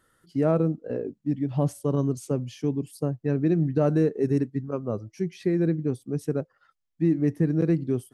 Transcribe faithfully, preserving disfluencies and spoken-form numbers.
Ki yarın e, bir gün hastalanırsa bir şey olursa yani benim müdahale edebilmem lazım. Çünkü şeyleri biliyorsun. Mesela bir veterinere gidiyorsun.